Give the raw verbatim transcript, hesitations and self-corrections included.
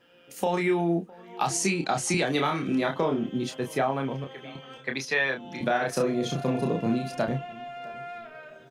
portfóliu asi, asi, ja nemám nejako nič špeciálne, možno keby, keby ste vy chceli niečo k tomuto doplniť, tak?